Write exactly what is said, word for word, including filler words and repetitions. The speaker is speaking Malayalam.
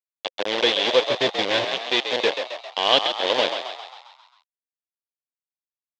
ഞങ്ങളുടെ ഈ വർഷത്തെ ഫിനാൻഷ്യൽ സ്റ്റേറ്റ്മെന്റ് ആദ്യ ഫലമായി.